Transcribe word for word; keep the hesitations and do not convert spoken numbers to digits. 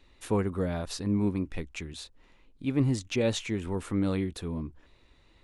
photographs and moving pictures. Even his gestures were familiar to him.